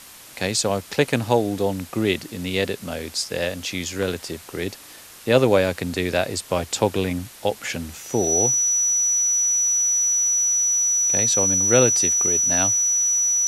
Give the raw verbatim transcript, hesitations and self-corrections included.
Okay, so I click and hold on grid in the edit modes there and choose relative grid. The other way I can do that is by toggling option four. Okay, so I'm in relative grid now,